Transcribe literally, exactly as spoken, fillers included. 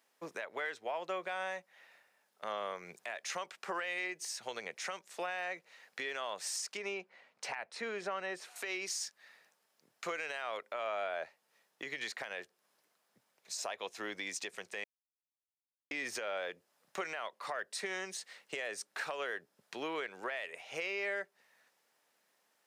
that Where's Waldo guy um, at Trump parades, holding a Trump flag, being all skinny, tattoos on his face, putting out, uh, you can just kind of cycle through these different things. He's uh, putting out cartoons. He has colored blue and red hair.